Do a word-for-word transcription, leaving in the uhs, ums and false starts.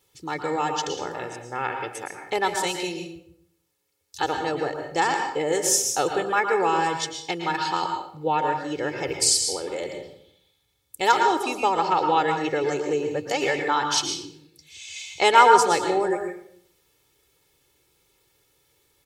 my garage door. That's not a good sign. And I'm thinking, I don't know what that is. Opened my garage, and my hot water heater had exploded. And I don't know if you've bought a hot water heater lately, but they are not cheap. And I was like, Lord,